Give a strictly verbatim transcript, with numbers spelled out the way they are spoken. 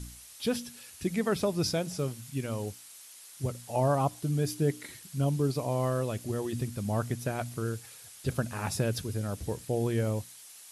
just to give ourselves a sense of, you know, what our optimistic numbers are, like where we think the market's at for different assets within our portfolio.